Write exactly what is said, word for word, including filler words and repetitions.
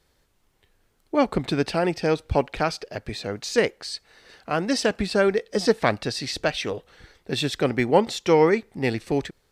Welcome to the Tiny Tales Podcast, Episode six, and this episode is a fantasy special. There's just going to be one story, nearly forty